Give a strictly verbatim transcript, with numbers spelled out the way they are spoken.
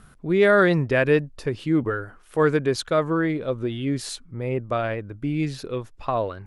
We are indebted to Huber for the discovery of the use made by the bees of pollen.